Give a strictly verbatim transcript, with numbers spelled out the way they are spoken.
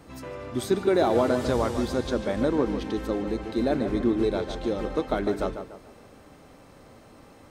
दुसरीकडे आव्हाडांच्या वाढदिवसाच्या बॅनरवर निष्ठेचा उल्लेख केल्याने वेगवेगळे राजकीय अर्थ काढले जातात।